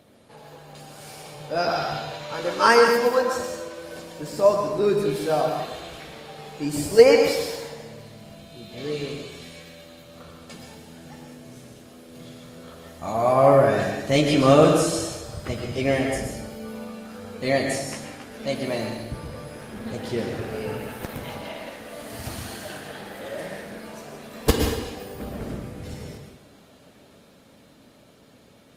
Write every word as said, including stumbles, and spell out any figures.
Uh, under my influence, the Sultan deludes himself. He sleeps, he dreams. Alright. Thank you, Modes. Thank you, Ignorance. Ignorance. Thank you, man. Thank you.